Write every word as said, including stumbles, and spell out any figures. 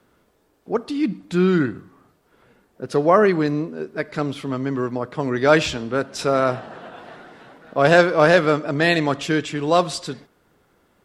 What do you do? It's a worry when that comes from a member of my congregation, but uh, I have I have a, a man in my church who loves to